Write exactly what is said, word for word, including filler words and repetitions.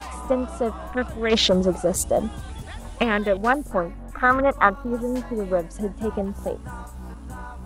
extensive perforations existed, and at one point, permanent adhesion to the ribs had taken place.